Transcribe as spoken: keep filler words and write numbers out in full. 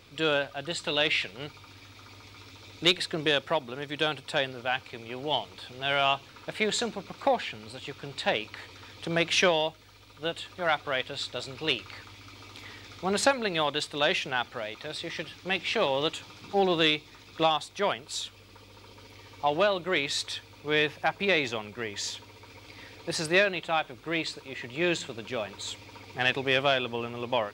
do a, a distillation, leaks can be a problem if you don't attain the vacuum you want. And there are a few simple precautions that you can take to make sure that your apparatus doesn't leak. When assembling your distillation apparatus, you should make sure that all of the glass joints are well greased with apiazon grease. This is the only type of grease that you should use for the joints, and it'll be available in the laboratory.